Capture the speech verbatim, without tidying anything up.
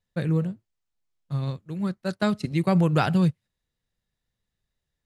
Vậy luôn á? Ờ, đúng rồi, ta tao chỉ đi qua một đoạn thôi.